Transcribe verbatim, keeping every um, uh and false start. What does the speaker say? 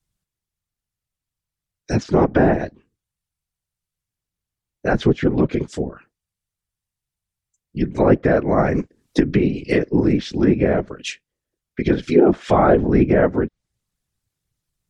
That's not bad. That's what you're looking for. You'd like that line to be at least league average. Because if you have five league average